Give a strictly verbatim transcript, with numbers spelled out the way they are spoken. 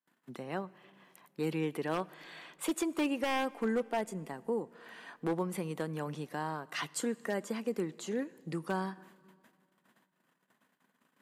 인데요. 예를 들어 새침대기가 골로 빠진다고 모범생이던 영희가 가출까지 하게 될 줄 누가